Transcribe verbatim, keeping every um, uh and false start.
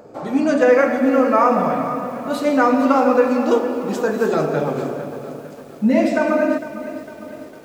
বিভিন্ন জায়গার বিভিন্ন নাম হয়, তো সেই নামগুলো আমাদের কিন্তু বিস্তারিত জানতে হবে। নেক্সট আমাদের